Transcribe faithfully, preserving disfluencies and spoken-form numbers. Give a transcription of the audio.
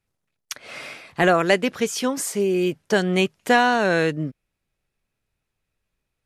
Alors, la dépression, c'est un état euh,